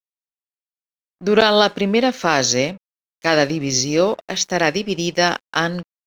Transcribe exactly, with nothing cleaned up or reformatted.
Durant la primera fase, cada divisió estarà dividida en